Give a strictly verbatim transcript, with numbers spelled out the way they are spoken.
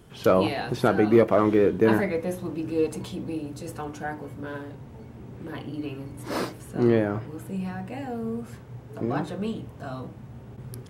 So yeah, it's not so a big deal if I don't get dinner. I figured this would be good to keep me just on track with my my eating and stuff. So yeah, we'll see how it goes. A yeah. bunch of meat though.